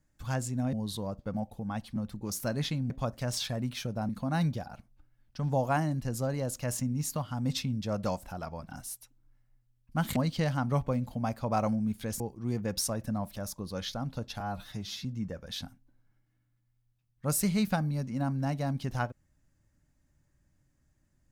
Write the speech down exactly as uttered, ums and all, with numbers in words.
تو هزینه‌های موضوعات به ما کمک می‌کنن، تو گسترش این پادکست شریک شدن می‌کنن گرم، چون واقعا انتظاری از کسی نیست و همه چی اینجا داوطلبانه است. من خیلی که همراه با این کمک‌ها برامون میفرست و روی وبسایت ناوکست گذاشتم تا چرخشی دیده بشن. راستی حیفم میاد اینم نگم که تق...